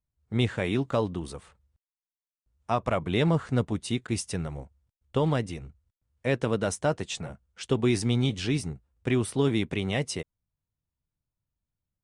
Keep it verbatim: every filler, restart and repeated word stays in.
Михаил Колдузов. О проблемах на пути к истинному. Том один. Этого достаточно, чтобы изменить жизнь, при условии принятия